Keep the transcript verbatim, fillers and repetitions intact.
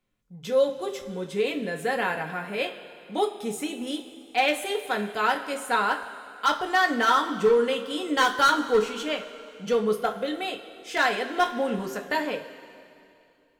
جو کچھ مجھے نظر آ رہا ہے وہ کسی بھی ایسے فنکار کے ساتھ اپنا نام جوڑنے کی ناکام کوشش ہے جو مستقبل میں شاید مقبول ہو سکتا ہے۔